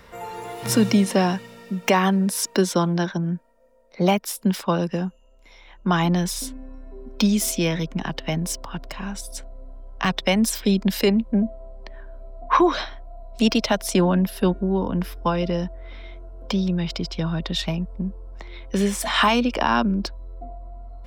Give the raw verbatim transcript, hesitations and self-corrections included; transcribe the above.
zu dieser ganz besonderen letzten Folge meines diesjährigen Advents-Podcasts. Adventsfrieden finden, Puh, Meditation für Ruhe und Freude, die möchte ich dir heute schenken. Es ist Heiligabend